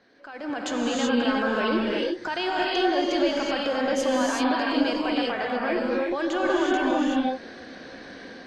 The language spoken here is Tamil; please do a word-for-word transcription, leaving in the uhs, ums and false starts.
காடு மற்றும் மீனவ கிராமங்களில் கரையோரத்தில் நிறுத்தி வைக்கப்பட்டிருந்த சுமார் ஐம்பதுக்கும் மேற்பட்ட படகுகள் ஒன்றோடு ஒன்று